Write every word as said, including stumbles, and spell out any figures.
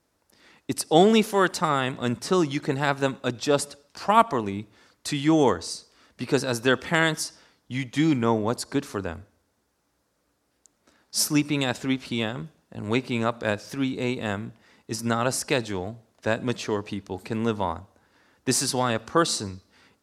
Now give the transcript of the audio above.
It's only for a time until you can have them adjust properly to yours, because as their parents, you do know what's good for them. Sleeping at three p.m. and waking up at three a.m. is not a schedule that mature people can live on. This is why a person